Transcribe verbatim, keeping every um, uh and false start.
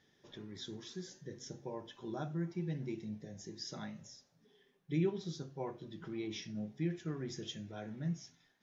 resources that support collaborative and data-intensive science. They also support the creation of virtual research environments